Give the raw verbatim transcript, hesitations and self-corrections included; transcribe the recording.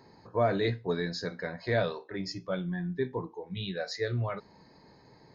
Los vales pueden ser canjeados principalmente por comidas y almuerzos.